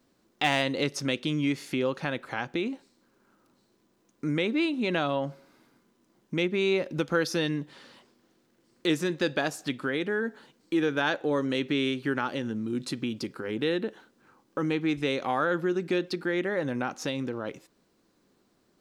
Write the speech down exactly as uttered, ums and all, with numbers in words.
and it's making you feel kind of crappy, maybe, you know, maybe the person isn't the best degrader. Either that, or maybe you're not in the mood to be degraded, or maybe they are a really good degrader and they're not saying the right thing.